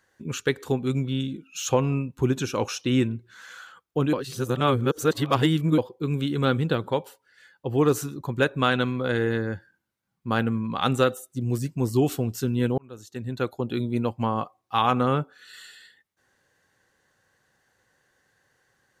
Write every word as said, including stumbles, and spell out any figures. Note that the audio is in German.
Spektrum irgendwie schon politisch auch stehen. Und ich sage, das Thema habe auch irgendwie immer im Hinterkopf, obwohl das komplett meinem äh, meinem Ansatz, die Musik muss so funktionieren, ohne dass ich den Hintergrund irgendwie nochmal ahne.